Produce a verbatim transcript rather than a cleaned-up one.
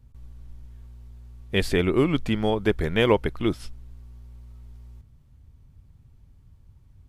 Es el último de Penélope Cruz.